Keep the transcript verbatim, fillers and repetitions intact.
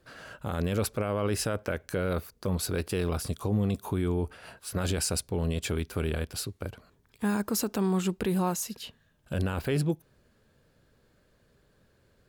a nerozprávali sa, tak v tom svete vlastne komunikujú, snažia sa spolu niečo vytvoriť a je to super. A ako sa tam môžu prihlásiť? Na Facebook